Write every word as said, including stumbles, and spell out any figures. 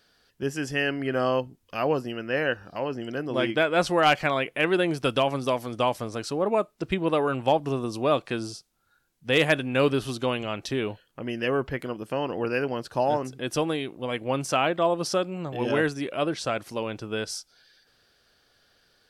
This is him, you know, I wasn't even there. I wasn't even in the like league. Like, that, that's where I kind of like, everything's the Dolphins, Dolphins, Dolphins. Like, so what about the people that were involved with it as well? Because they had to know this was going on, too. I mean, they were picking up the phone. Or were they the ones calling? It's, it's only, like, one side all of a sudden? Yeah. Well, where's the other side flow into this?